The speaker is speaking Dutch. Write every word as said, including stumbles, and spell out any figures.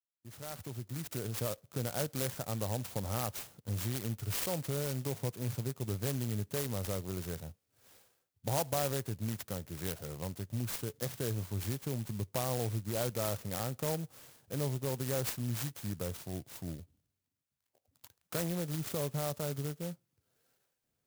Je vraagt of ik liefde zou kunnen uitleggen aan de hand van haat. Een zeer interessante en toch wat ingewikkelde wending in het thema, zou ik willen zeggen. Behapbaar werd het niet, kan ik je zeggen, want ik moest er echt even voor zitten om te bepalen of ik die uitdaging aan kan en of ik wel de juiste muziek hierbij voel. Kan je met liefde ook haat uitdrukken?